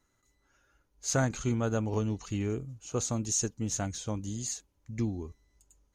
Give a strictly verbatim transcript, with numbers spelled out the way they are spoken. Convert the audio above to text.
cinq rue Madame Renou Prieux, soixante-dix-sept mille cinq cent dix Doue